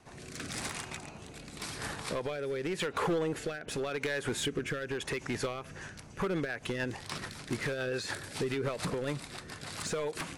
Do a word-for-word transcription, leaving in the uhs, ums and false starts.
Oh, by the way, these are cooling flaps. A lot of guys with superchargers take these off, put them back in because they do help cooling. So